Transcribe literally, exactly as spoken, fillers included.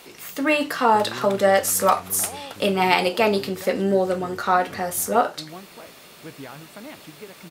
three card holder slots in there, and again you can fit more than one card per slot.